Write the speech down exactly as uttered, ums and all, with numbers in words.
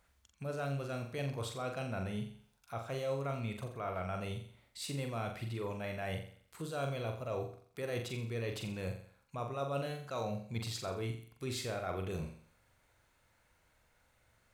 मोजां मोजां पेन्ट गस्ला गाननानै आखायाव रांनि थफ्ला लानानै सिनेमा भिडिअ' नायनाय फुजा मेलाफोराव बेरायथिं बेरायथिंनो माब्लाबानो गाव मिथिस्लाबै बैसोआ राबोदों।